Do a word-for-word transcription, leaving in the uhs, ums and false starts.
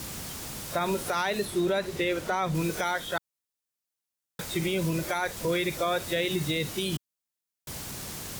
तमसाइल सूरज देवता हुनका लक्ष्मी हुनका छोड़ि कऽ चलि जेती।